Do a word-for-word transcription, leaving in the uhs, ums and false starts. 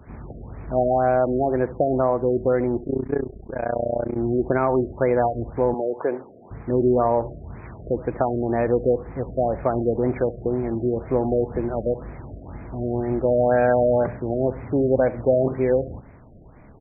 Uh, I'm not going to spend all day burning fuses. Um, you can always play that in slow motion. Maybe I'll take the time and edit it if I find it interesting and do a slow motion of it. And uh, let's see what I've done here.